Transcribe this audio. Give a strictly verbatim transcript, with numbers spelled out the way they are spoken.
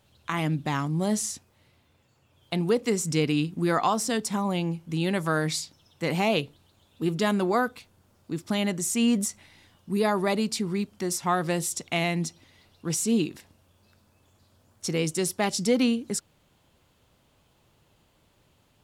I am boundless. And with this ditty, we are also telling the universe that, hey, we've done the work, we've planted the seeds, we are ready to reap this harvest and receive. Today's dispatch ditty is